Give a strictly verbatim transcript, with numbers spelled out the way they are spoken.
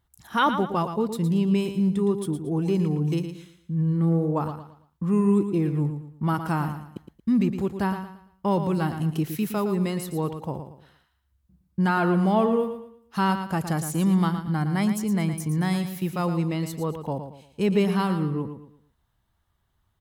ha bụkwa otu n'ime ndị otu ole na ole n'ụwa ruru eru maka mbipụta ọbụla nke FIFA Women's World Cup na arụmọrụ ha kachasị mma na nineteen ninety-nine FIFA Women's World Cup ebe ha ruru